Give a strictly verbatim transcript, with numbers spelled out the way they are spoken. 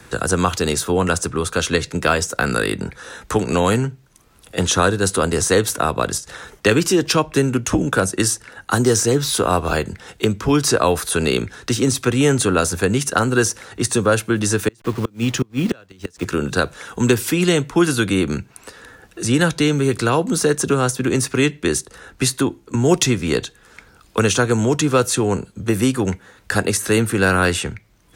Also mach dir nichts vor und lass dir bloß keinen schlechten Geist einreden. Punkt neun. Entscheide, dass du an dir selbst arbeitest. Der wichtigste Job, den du tun kannst, ist, an dir selbst zu arbeiten, Impulse aufzunehmen, dich inspirieren zu lassen. Für nichts anderes ist zum Beispiel diese Facebook-Gruppe MeToo Wieder, die ich jetzt gegründet habe, um dir viele Impulse zu geben. Je nachdem, welche Glaubenssätze du hast, wie du inspiriert bist, bist du motiviert. Und eine starke Motivation, Bewegung kann extrem viel erreichen.